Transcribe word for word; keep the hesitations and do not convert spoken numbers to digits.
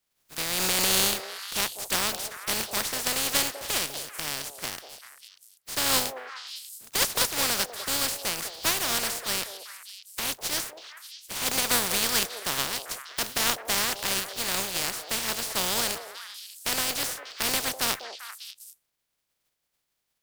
very many cats, dogs, and horses, and even pigs as pets. So this was one of the coolest things. Quite honestly, I just had never really thought about that. I, you know, yes, they have a soul, and, and I just, I never thought